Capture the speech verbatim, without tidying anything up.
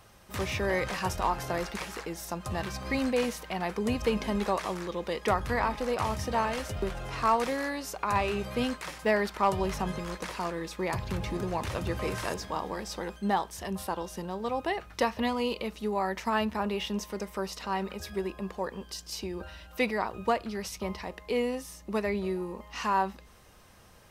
For sure it has to oxidize because it is something that is cream based, and I believe they tend to go a little bit darker after they oxidize. With powders, I think there is probably something with the powders reacting to the warmth of your face as well, where it sort of melts and settles in a little bit. Definitely, if you are trying foundations for the first time, it's really important to figure out what your skin type is, whether you have